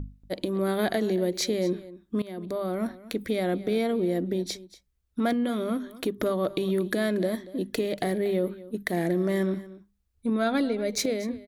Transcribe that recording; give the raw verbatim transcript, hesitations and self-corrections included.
I mwaka alip acel mia aboro ki pyera abiro wiye abic ma nongo kipoko i Uganda i ker aryo i kare meno. I mwaka alip acel